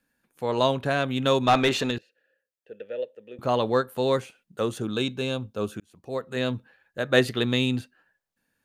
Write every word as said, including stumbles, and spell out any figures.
for a long time. You know, my mission is to develop the blue-collar workforce, those who lead them, those who support them. That basically means